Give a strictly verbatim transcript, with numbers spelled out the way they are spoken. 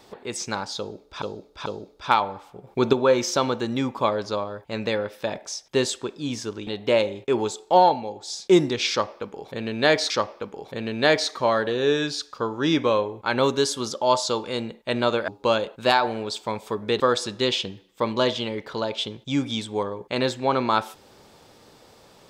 it's not so, so, so powerful. With the way some of the new cards are and their effects, this would easily, in a day, it was almost indestructible. And the next destructible. And the next card is Kuriboh. I know this was also in another, but that one was from Forbidden First Edition, from Legendary Collection, Yugi's World, and it's one of my